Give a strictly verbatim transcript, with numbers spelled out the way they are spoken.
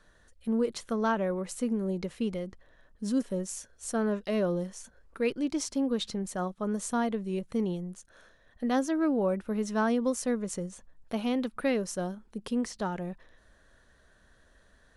in which the latter were signally defeated, Xuthus, son of Aeolus, greatly distinguished himself on the side of the Athenians, and as a reward for his valuable services, the hand of Creusa, the king's daughter,